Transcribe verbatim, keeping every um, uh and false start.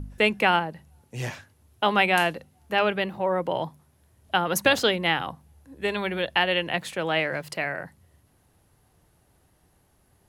Thank God. Yeah. Oh my God, that would have been horrible, um, especially now. Then it would have added an extra layer of terror.